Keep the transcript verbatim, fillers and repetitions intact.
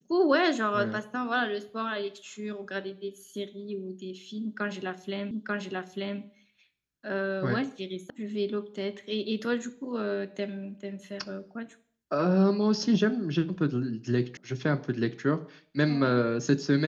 coup, ouais, genre, heu, Ouais. passe-temps, voilà, le sport, la lecture, regarder des séries ou des films quand j'ai la flemme quand j'ai la flemme. Heu, ouais, Ouais. je dirais ça. Du vélo peut-être et et toi, du coup, heu, tu aimes tu aimes faire, heu, quoi, du coup? Euh, moi aussi, j'aime, j'aime un peu de, de lecture. Je fais un peu de lecture. Même Ouais. euh, cette semaine,